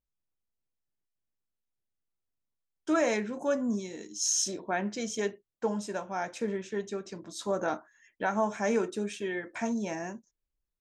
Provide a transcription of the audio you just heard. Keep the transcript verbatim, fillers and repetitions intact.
对，如果你喜欢这些东西的话，确实是就挺不错的。然后还有就是攀岩，